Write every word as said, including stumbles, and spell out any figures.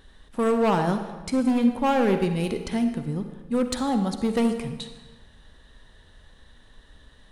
For a while, till the inquiry be made at Tankerville, your time must be vacant.